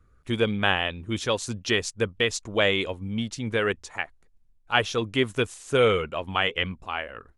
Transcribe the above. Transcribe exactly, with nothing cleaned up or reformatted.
To the man who shall suggest the best way of meeting their attack, I shall give the third of my empire.